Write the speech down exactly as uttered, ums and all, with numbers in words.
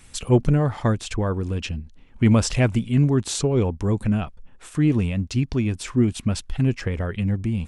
must open our hearts to our religion. We must have the inward soil broken up. Freely and deeply its roots must penetrate our inner being.